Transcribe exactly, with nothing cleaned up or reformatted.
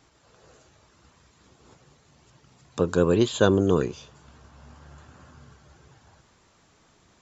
поговори со мной